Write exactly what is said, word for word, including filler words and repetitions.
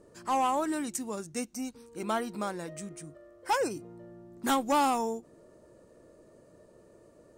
our Oloriti was dating a married man like Juju. Hey, now wow.